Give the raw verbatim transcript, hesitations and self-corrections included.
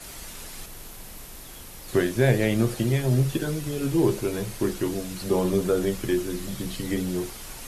Pois é, e aí no fim é um tirando dinheiro do outro, né? Porque os donos das empresas de tigrinho